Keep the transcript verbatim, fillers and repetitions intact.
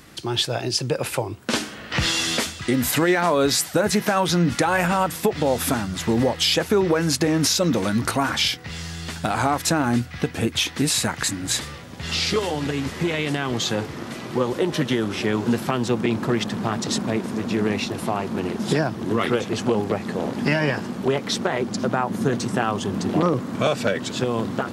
Smash that, it's a bit of fun. In three hours, thirty thousand die-hard football fans will watch Sheffield Wednesday and Sunderland clash. At half-time, the pitch is Saxons. Surely the P A announcer will introduce you and the fans will be encouraged to participate for the duration of five minutes. Yeah. And right. create this world record. Yeah, yeah. We expect about thirty thousand today. Whoa. Perfect. So that